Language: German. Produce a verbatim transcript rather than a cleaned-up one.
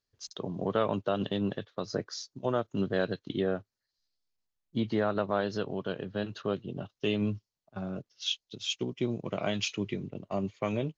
Jetzt um, oder? Und dann in etwa sechs Monaten werdet ihr idealerweise oder eventuell, je nachdem, äh, das, das Studium oder ein Studium dann anfangen.